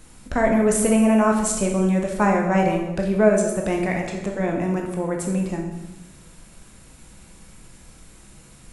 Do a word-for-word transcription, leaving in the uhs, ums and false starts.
Partner was sitting at an office table near the fire writing, but he rose as the banker entered the room and went forward to meet him.